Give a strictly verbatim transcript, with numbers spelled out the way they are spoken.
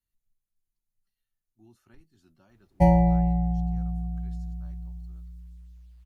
Goed Freed is de dei dat oare dijen in stjerre fan Kristus neitocht wurdt.